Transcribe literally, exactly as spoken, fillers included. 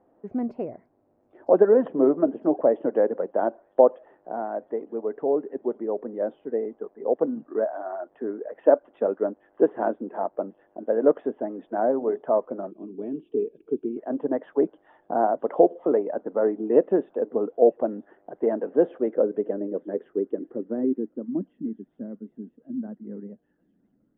movement here? Oh, there is movement. There's no question or doubt about that. But uh, they, we were told it would be open yesterday. It would be open uh, to accept the children. This hasn't happened. And by the looks of things now, we're talking on, on Wednesday. It could be into next week. Uh, but hopefully, at the very latest, it will open at the end of this week or the beginning of next week and provide the much-needed services in that area.